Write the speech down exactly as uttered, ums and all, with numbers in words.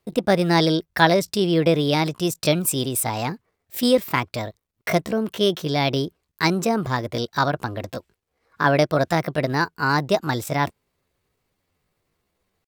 രണ്ടായിരത്തി പതിനാലിൽ colours T വിയുടെ reality stunt സീരീസായ fear factor Khatron K khiladi അഞ്ചാം ഭാഗത്തിൽ അവർ പങ്കെടുത്തു. അവിടെ പുറത്താക്കപ്പെടുന്ന ആദ്യ മത്സരാർത്ഥി